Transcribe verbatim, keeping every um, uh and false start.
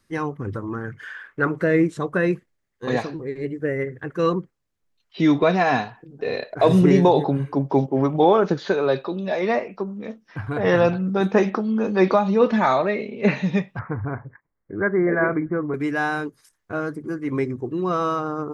nhau khoảng tầm uh, năm cây sáu cây. Ôi Đấy, xong da, rồi đi về ăn cơm. hiu quá nha. Để ông đi bộ cùng cùng cùng cùng với bố là thực sự là cũng ấy đấy, cũng đây là tôi thấy cũng người con hiếu thảo đấy. Thực ra thì là bình thường, bởi vì là ờ, thực ra thì mình cũng ờ,